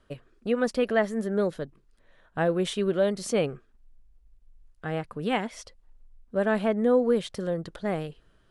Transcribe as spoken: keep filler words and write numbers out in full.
You must take lessons in Milford. I wish you would learn to sing." I acquiesced, but I had no wish to learn to play.